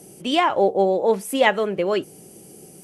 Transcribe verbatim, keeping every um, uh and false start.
día o, o, o sí a dónde voy.